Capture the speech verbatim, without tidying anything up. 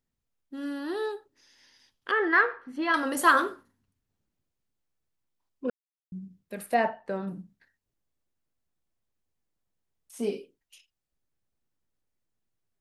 Mm. Anna, si chiama, mi sa? Perfetto. Sì.